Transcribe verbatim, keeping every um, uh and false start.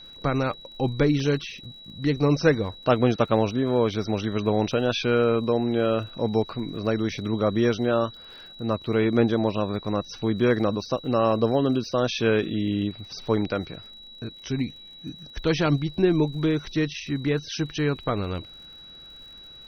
pana obejrzeć biegnącego. Tak, będzie taka możliwość, jest możliwość dołączenia się do mnie. Obok znajduje się druga bieżnia, na której będzie można wykonać swój bieg na, na dowolnym dystansie i w swoim tempie. Czyli ktoś ambitny mógłby chcieć biec szybciej od pana?